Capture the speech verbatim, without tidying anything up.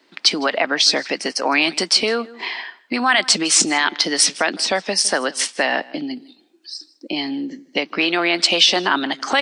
to whatever surface it's oriented to. We want it to be snapped to this front surface, so it's the in the in the green orientation. I'm going to click.